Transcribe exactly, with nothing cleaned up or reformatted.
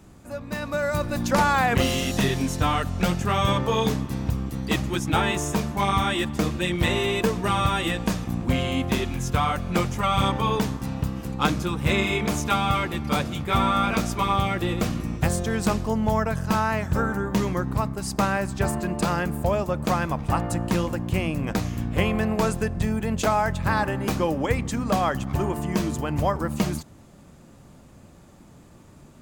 The member of the tribe. We didn't start no trouble. It was nice and quiet till they made a riot. We didn't start no trouble until Haman started, but he got outsmarted. Esther's uncle Mordecai heard a rumor, caught the spies just in time, foiled the crime, a plot to kill the king. Haman was the dude in charge, had an ego way too large, blew a fuse when Mort refused.